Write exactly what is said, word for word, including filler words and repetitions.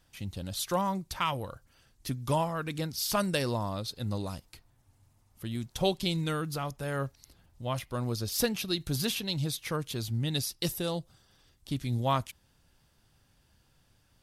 Washington, a strong tower to guard against Sunday laws and the like. For you Tolkien nerds out there, Washburn was essentially positioning his church as Minas Ithil, keeping watch